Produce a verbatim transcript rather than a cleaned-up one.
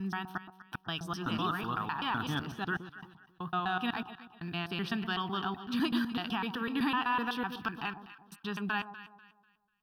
like like right? Yeah, yeah. So can I understand, but a little like character right out of the trip, but just but.